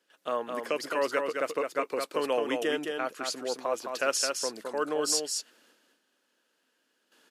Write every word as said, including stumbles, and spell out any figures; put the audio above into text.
Um, the Cubs and Cardinals got, got, got, got postponed all weekend after some more positive tests from the Cardinals.